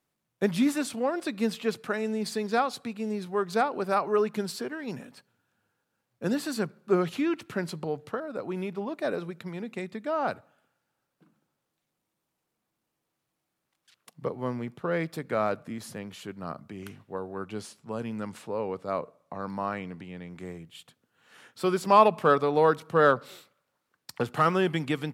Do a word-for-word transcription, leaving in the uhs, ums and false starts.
And Jesus warns against just praying these things out, speaking these words out without really considering it. And this is a, a huge principle of prayer that we need to look at as we communicate to God. But when we pray to God, these things should not be where we're just letting them flow without our mind being engaged. So this model prayer, the Lord's Prayer, has primarily been given